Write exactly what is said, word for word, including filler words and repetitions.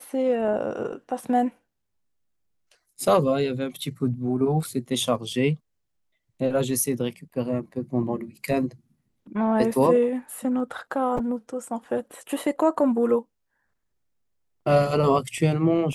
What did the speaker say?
C'est euh, ta semaine. Ça va, il y avait un petit peu de boulot, c'était chargé. Et là, j'essaie de récupérer un peu pendant le week-end. Et Ouais, toi? c'est c'est notre cas, nous tous en fait. Tu fais quoi comme boulot? Euh, alors, actuellement,